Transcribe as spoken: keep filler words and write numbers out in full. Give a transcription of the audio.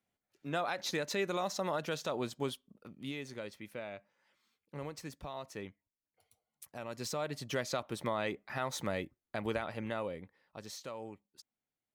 No, actually, I'll tell you, the last time I dressed up was was years ago, to be fair. And I went to this party and I decided to dress up as my housemate, and without him knowing, I just stole